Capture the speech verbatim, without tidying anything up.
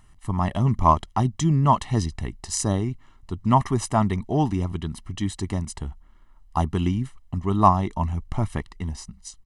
For my own part, I do not hesitate to say that notwithstanding all the evidence produced against her, I believe and rely on her perfect innocence.